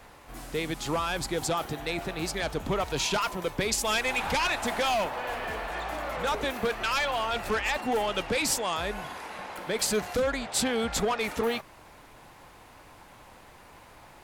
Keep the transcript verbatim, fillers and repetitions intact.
David drives, gives off to Nathan. He's going to have to put up the shot from the baseline, and he got it to go. Nothing but nylon for Ekwonu on the baseline. Makes it thirty-two twenty-three.